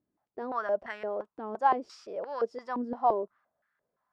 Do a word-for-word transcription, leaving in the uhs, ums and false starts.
等我的朋友倒在血泊之中之后，